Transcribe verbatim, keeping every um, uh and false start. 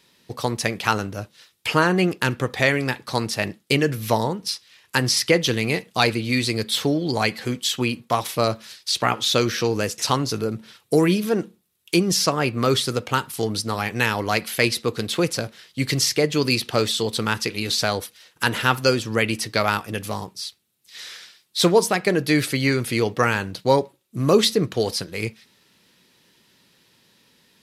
content calendar, planning and preparing that content in advance and scheduling it, either using a tool like Hootsuite, Buffer, Sprout Social, there's tons of them, or even inside most of the platforms now, like Facebook and Twitter, you can schedule these posts automatically yourself and have those ready to go out in advance. So what's that going to do for you and for your brand? Well, most importantly,